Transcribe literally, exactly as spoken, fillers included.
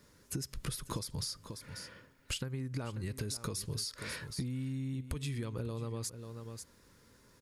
To jest po prostu kosmos. Kosmos. Przynajmniej dla mnie to jest kosmos. I podziwiam Elona Muska.